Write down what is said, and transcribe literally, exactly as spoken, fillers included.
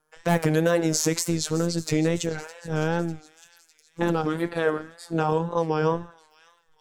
Back in the nineteen sixties when I was a teenager, um, and I, no, on my own.